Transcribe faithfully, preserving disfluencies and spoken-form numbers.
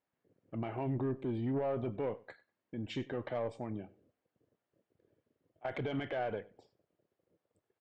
And my home group is You Are the Book in Chico, California. Academic Addict.